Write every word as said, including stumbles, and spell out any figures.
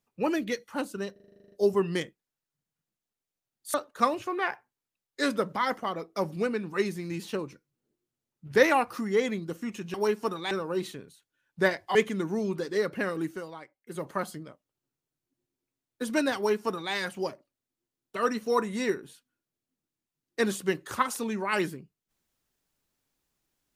women get precedent over men. So what comes from that is the byproduct of women raising these children. They are creating the future joy for the generations that are making the rules that they apparently feel like is oppressing them. It's been that way for the last, what, thirty, forty years. And it's been constantly rising.